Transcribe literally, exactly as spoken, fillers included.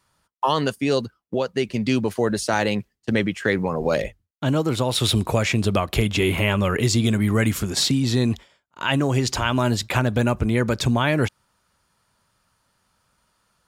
on the field what they can do before deciding to maybe trade one away. I know there's also some questions about K J Hamler. Is he going to be ready for the season? I know his timeline has kind of been up in the air, but to my understanding,